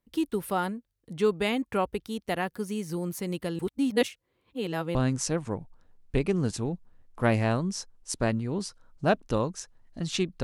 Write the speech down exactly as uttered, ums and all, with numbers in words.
की तूफान जो बैंड ट्रॉपिकी तराकुज़ी ज़ोन से निकल के अलावा buying several big and little greyhounds, spaniels, lapdogs and sheepdogs.